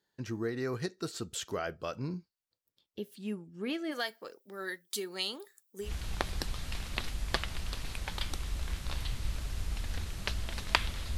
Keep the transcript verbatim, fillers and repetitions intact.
Radio, hit the subscribe button. If you really like what we're doing, leave...